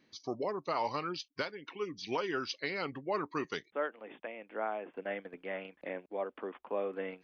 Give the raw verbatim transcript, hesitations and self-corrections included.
For waterfowl hunters, that includes layers and waterproofing. Certainly staying dry is the name of the game, and waterproof clothing,